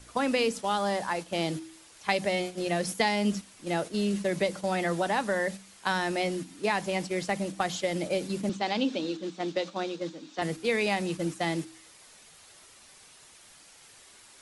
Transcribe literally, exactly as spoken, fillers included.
Coinbase wallet. I can type in, you know, send, you know, E T H or Bitcoin or whatever. Um, and yeah, to answer your second question, it, you can send anything. You can send Bitcoin, you can send Ethereum, you can send